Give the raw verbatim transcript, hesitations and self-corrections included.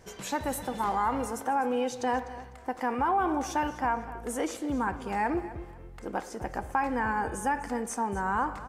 Przetestowałam. Została mi jeszcze taka mała muszelka ze ślimakiem. Zobaczcie, taka fajna, zakręcona.